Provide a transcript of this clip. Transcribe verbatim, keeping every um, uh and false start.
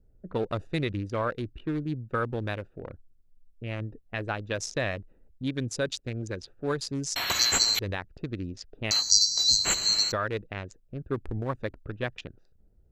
Affinities are a purely verbal metaphor, and, as I just said, even such things as forces and activities can be regarded as anthropomorphic projections.